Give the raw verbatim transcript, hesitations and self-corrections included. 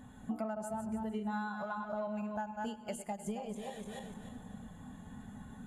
kelarasan kita dina ulang tahun Neng Tati S K J